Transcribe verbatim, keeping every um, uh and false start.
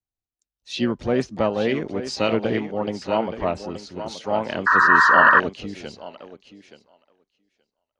She replaced ballet with Saturday morning drama classes with a strong emphasis on elocution.